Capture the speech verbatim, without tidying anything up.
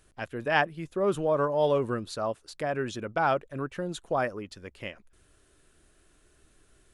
After that, he throws water all over himself, scatters it about, and returns quietly to the camp.